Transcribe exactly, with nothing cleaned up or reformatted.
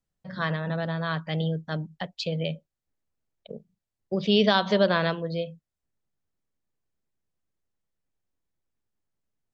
खाना वाना बनाना आता नहीं उतना अच्छे से। तो उसी हिसाब से बताना मुझे।